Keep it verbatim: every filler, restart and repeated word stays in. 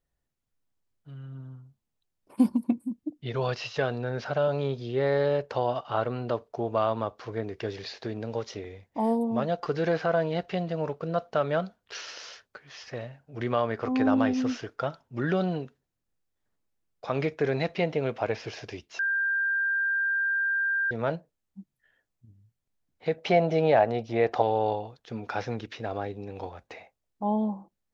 음, 이루어지지 않는 사랑이기에 더 아름답고 마음 아프게 느껴질 수도 있는 거지. 어, 만약 그들의 사랑이 해피엔딩으로 끝났다면, 글쎄, 우리 마음에 그렇게 남아 음, 있었을까? 물론 관객들은 해피엔딩을 바랬을 수도 있지만, 해피엔딩이 아니기에 더 좀 가슴 깊이 남아 있는 것 같아. 어.